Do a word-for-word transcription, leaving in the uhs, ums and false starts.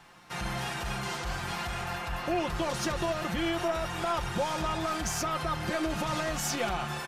O torcedor vibra na bola lançada pelo Valência.